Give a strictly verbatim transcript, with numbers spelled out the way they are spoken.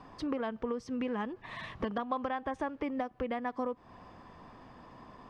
sembilan puluh sembilan tentang pemberantasan tindak pidana korupsi